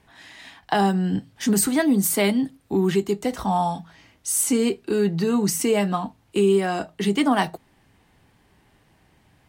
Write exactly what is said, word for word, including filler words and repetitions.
Euh, je me souviens d'une scène où j'étais peut-être en C E deux ou C M un et euh, j'étais dans la cour.